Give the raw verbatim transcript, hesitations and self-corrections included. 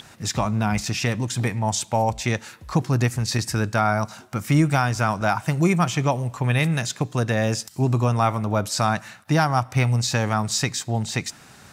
It's got a nicer shape, looks a bit more sportier, a couple of differences to the dial. But for you guys out there, I think we've actually got one coming in next couple of days. We'll be going live on the website. The R R P, I'm going to say around six one six.